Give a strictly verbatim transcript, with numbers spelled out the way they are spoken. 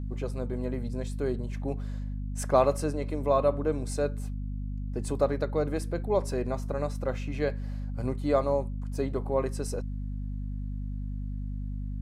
současné by měli víc než sto jedna. Skládat se s někým vláda bude muset. Teď jsou tady takové dvě spekulace. Jedna strana straší, že hnutí ANO chce jít do koalice s